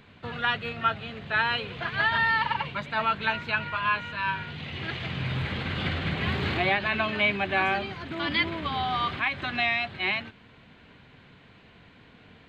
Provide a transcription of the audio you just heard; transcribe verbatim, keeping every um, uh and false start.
Kung laging maghintay, basta wag lang siyang paasa. Ayan, anong name, madam? Tonet po. Hi, Tonet. And?